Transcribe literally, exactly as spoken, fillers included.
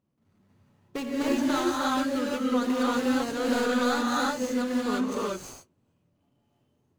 Pigments are found to the front of the